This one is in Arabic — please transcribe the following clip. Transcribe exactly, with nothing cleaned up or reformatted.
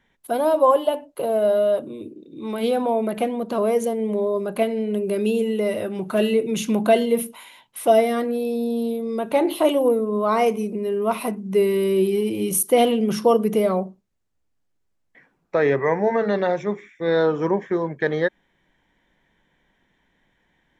فانا بقول لك آه، م- هي مو- مكان متوازن ومكان جميل، آه، مكلف مش مكلف. فيعني مكان حلو وعادي ان الواحد آه، ي- يستاهل المشوار بتاعه. طيب عموما انا هشوف آه، ظروفي وامكانياتي.